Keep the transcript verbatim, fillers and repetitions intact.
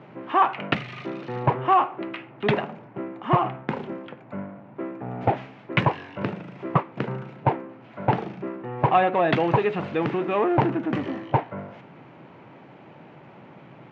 하! 하! 여기다. 하! 아, 잠깐만. 너무 세게 쳤어. 너무, 너무, 너무,